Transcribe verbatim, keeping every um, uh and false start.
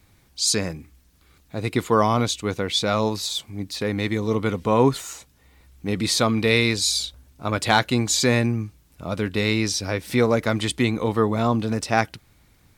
sin? I think if we're honest with ourselves, we'd say maybe a little bit of both. Maybe some days I'm attacking sin. Other days I feel like I'm just being overwhelmed and attacked.